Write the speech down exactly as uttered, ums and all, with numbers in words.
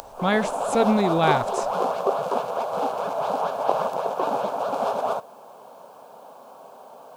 Meyer suddenly laughed.